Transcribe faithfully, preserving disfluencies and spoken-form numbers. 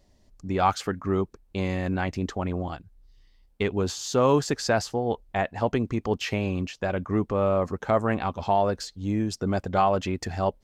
the Oxford Group in nineteen twenty-one. It was so successful at helping people change that a group of recovering alcoholics used the methodology to help